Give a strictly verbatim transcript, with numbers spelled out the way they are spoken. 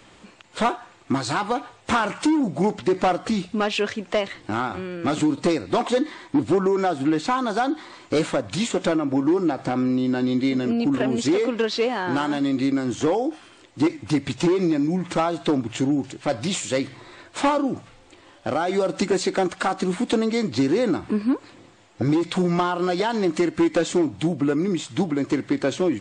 fa mazava parti ou groupe de parti majoritaire ah mm. majoritaire donc zany ny voalohany azo lesana zany efa diso atranam-boalohany na tamin'ny nanendrenany Kolroze na nanendrenany zao de député ny an'olotra azy tao Ambotsirotry fa diso zay faharoa raha io article cinquante-quatre io fotony ngeny jerena mm -hmm. mety ho marina ihany interprétation double amin'io misy double interprétation